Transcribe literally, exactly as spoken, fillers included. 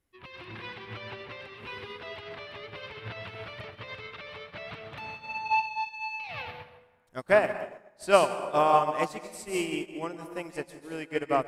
Okay, so um, as you can see, one of the things that's really good about